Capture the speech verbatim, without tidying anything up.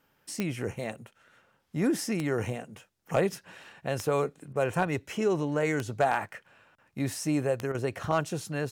sees your hand. You see your hand, right? And so by the time you peel the layers back, you see that there is a consciousness